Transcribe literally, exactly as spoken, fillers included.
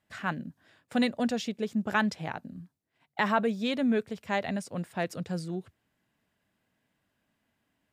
kann von den unterschiedlichen Brandherden. Er habe jede Möglichkeit eines Unfalls untersucht